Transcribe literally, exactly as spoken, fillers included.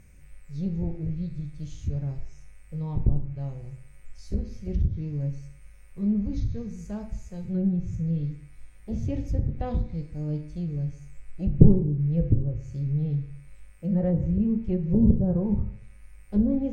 Его увидеть еще раз, но опоздала. Все свершилось. Он вышел с ЗАГСа, но не с ней, и сердце пташкой колотилось, и боли не было сильней. И на развилке двух дорог она не